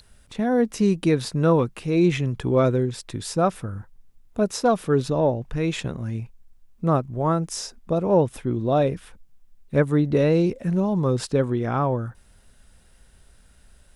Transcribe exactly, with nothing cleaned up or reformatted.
Charity gives no occasion to others to suffer, but suffers all patiently, not once, but all through life, every day and almost every hour.